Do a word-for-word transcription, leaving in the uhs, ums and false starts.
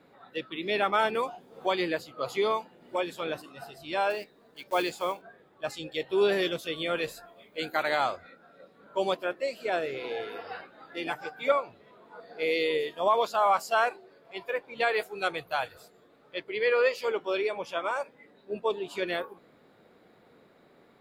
de primera mano cuál es la situación, cuáles son las necesidades y cuáles son las inquietudes de los señores encargados. Como estrategia de, de la gestión, eh, nos vamos a basar en tres pilares fundamentales. El primero de ellos lo podríamos llamar un posicionamiento